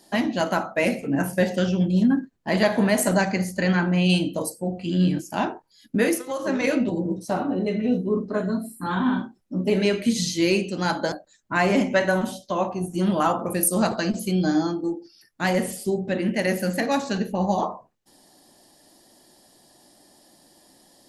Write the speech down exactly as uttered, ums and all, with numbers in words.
né? Já está perto, né? As festas juninas, aí já começa a dar aqueles treinamentos aos pouquinhos, sabe? Meu esposo é meio duro, sabe? Ele é meio duro para dançar, não tem meio que jeito na dança. Aí a gente vai dar uns toquezinhos lá, o professor já está ensinando. Aí é super interessante. Você gosta de forró?